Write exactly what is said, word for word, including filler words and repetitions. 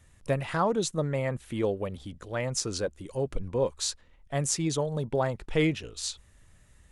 then how does the man feel when he glances at the open books and sees only blank pages?